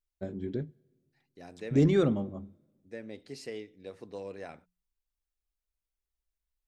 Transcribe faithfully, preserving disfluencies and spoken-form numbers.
bence de. Yani demek Deniyorum ama. demek ki şey lafı doğru yani.